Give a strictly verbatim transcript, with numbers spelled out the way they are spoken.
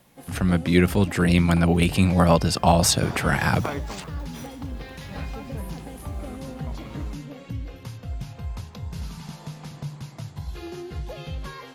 from a beautiful dream when the waking world is also drab.